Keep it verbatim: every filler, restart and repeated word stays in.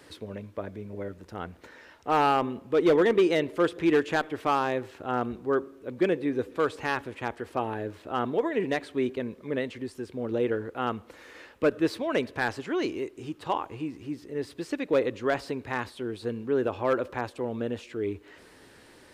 this morning by being aware of the time. Um, but yeah, we're going to be in First Peter chapter five. Um, we're I'm going to do the first half of chapter five. Um, what we're going to do next week, and I'm going to introduce this more later, um, but this morning's passage, really, it, he taught, he, he's in a specific way addressing pastors and really the heart of pastoral ministry.